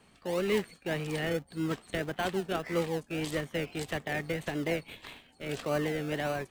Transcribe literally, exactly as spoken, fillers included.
College का ही है। बता दूं कि आप लोगों की, जैसे कि सैटरडे संडे कॉलेज में मेरा वर्क